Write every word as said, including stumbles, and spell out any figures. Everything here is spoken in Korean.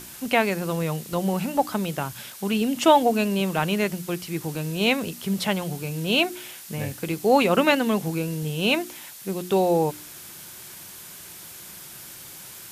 함께하게 돼서 너무, 영, 너무 행복합니다. 우리 임초원 고객님, 라니네 등불티비 고객님, 김찬용 고객님, 네, 네. 그리고 여름의 눈물 고객님, 그리고 또